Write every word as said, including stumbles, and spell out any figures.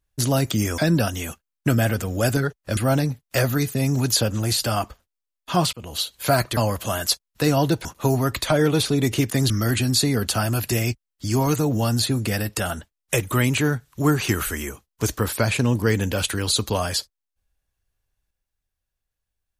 like you depend on you. No matter the weather and running, everything would suddenly stop. Hospitals, factories, power plants, they all depend who work tirelessly to keep things emergency or time of day. You're the ones who get it done. At Grainger, we're here for you with professional-grade industrial supplies.